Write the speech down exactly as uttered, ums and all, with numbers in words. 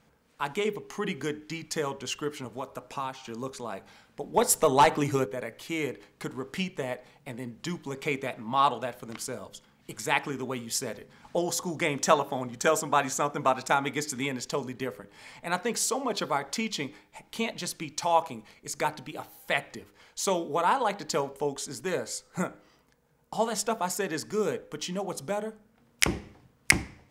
I gave a pretty good detailed description of what the posture looks like, but what's the likelihood that a kid could repeat that and then duplicate that and model that for themselves? Exactly the way you said it. Old school game telephone, you tell somebody something, by the time it gets to the end, it's totally different. And I think so much of our teaching can't just be talking, it's got to be effective. So what I like to tell folks is this, all that stuff I said is good, but you know what's better?